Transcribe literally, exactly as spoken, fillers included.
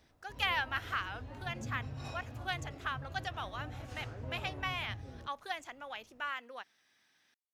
ก็แกมาหาเพื่อนฉันว่าเพื่อนฉันทำแล้วก็จะบอกว่าไม่ไม่ให้แม่เอาเพื่อนฉันมาไว้ที่บ้านด้วย